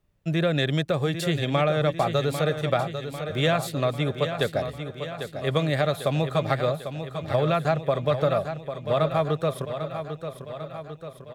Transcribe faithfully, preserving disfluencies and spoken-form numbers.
ମନ୍ଦିର ନିର୍ମିତ ହୋଇଛି ହିମାଳୟର ପାଦଦେଶରେ ଥିବା ବିଆସ ନଦୀ ଉପତ୍ୟକାରେ ଏବଂ ଏହାର ସମ୍ମୁଖ ଭାଗ ଧୌଲାଧାର ପର୍ବତର ବରଫାବୃତ